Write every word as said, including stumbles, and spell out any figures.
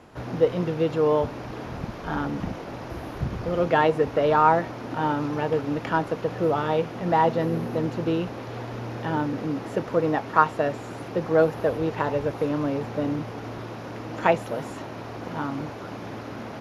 the individual um, little guys that they are, um, rather than the concept of who I imagine them to be. Um, and supporting that process, the growth that we've had as a family has been priceless. Um,